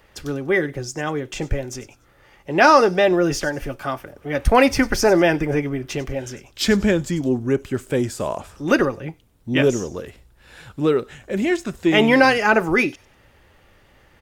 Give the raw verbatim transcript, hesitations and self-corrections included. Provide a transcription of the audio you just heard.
It's really weird because now we have chimpanzee. And now the men really starting to feel confident. We got twenty-two percent of men think they can beat a chimpanzee. Chimpanzee will rip your face off. Literally. Literally. Yes. Literally. And here's the thing. And you're not out of reach.